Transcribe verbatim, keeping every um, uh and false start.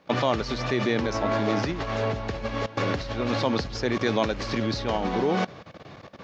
Enfin, la société B M S en Tunisie. Nous sommes spécialisés dans la distribution en gros.